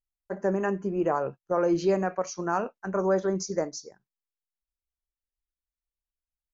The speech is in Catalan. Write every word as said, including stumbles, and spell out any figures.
tractament antiviral, però la higiene personal en redueix la incidència.